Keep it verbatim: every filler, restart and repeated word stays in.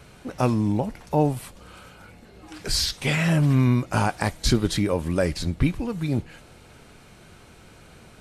A lot of scam uh, activity of late, and people have been